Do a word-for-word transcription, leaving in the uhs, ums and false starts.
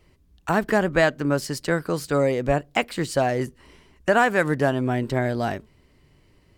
I've got about the most hysterical story about exercise that I've ever done in my entire life.